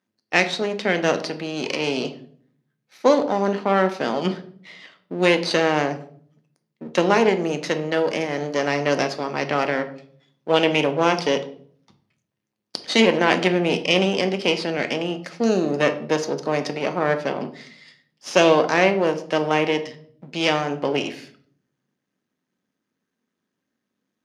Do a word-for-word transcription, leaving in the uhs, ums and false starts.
actually turned out to be a full-on horror film, which uh, delighted me to no end, and I know that's why my daughter wanted me to watch it. She had not given me any indication or any clue that this was going to be a horror film. So I was delighted beyond belief.